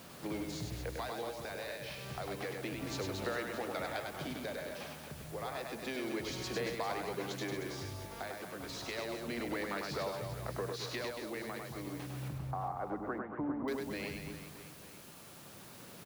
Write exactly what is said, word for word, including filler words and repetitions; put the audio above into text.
glutes. If I lost that edge, I would get beat. So it was very important that I had to keep that edge. What I had to do, which today bodybuilders do, is I had to bring a scale with me to weigh myself. I brought a scale to weigh my food. Uh, I would bring food with me.